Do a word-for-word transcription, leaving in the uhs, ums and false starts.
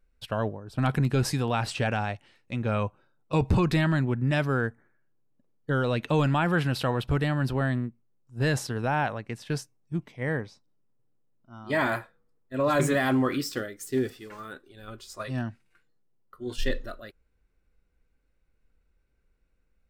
Star Wars. They're not going to go see The Last Jedi and go, oh, Poe Dameron would never, or like, oh, in my version of Star Wars, Poe Dameron's wearing this or that. Like, it's just, who cares? Um, yeah. It allows you to add more Easter eggs too, if you want, you know, just like yeah. cool shit that like